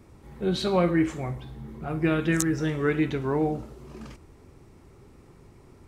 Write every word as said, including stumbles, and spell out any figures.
And so I reformed. I've got everything ready to roll.